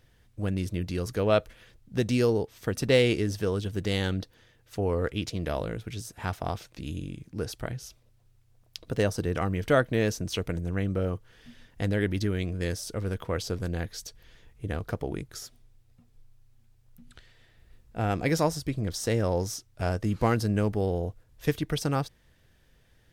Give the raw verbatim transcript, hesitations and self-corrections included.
when these new deals go up. The deal for today is Village of the Damned for eighteen dollars, which is half off the list price. But they also did Army of Darkness and Serpent in the Rainbow, and they're going to be doing this over the course of the next, you know, couple weeks. Um, I guess also speaking of sales, uh, the Barnes and Noble fifty percent off.